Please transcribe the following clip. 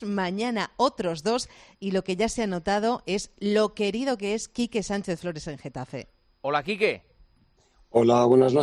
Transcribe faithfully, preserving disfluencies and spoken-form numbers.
mañana otros dos, y lo que ya se ha notado es lo querido que es Quique Sánchez Flores en Getafe. Hola, Quique. Hola, buenas noches.